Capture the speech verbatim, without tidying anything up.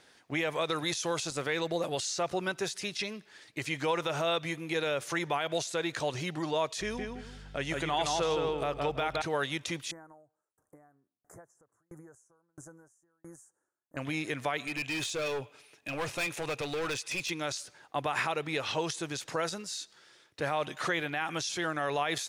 We have other resources available that will supplement this teaching. If you go to the hub, you can get a free Bible study called Hebrew Law two. Uh, you, uh, can, you also, can also uh, go uh, back, back to our YouTube channel and catch the previous sermons in this series. And we invite you to do so. And we're thankful that the Lord is teaching us about how to be a host of his presence, to how to create an atmosphere in our lives